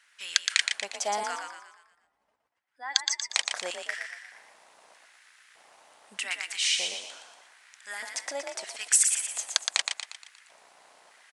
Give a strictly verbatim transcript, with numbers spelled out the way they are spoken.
rectangle, left click, drag the shape, left click to fix it.